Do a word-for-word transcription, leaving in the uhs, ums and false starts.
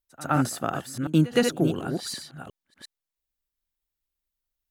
ansvar, inte skolans.